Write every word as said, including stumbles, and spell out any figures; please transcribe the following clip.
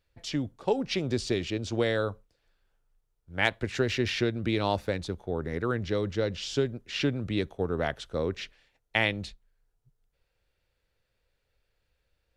to coaching decisions where Matt Patricia shouldn't be an offensive coordinator and Joe Judge shouldn't, shouldn't be a quarterback's coach. And